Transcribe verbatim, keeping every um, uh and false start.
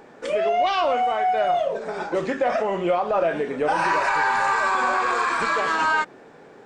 This nigga wildin' right now. Yo, get that for him, yo. I love that nigga, yo. Don't do that for him, man. Get that.